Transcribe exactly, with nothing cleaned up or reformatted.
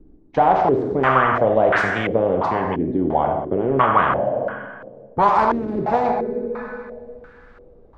Josh was clamoring for likes and he volunteered me to do one, but I don't know when. Well, I mean, I think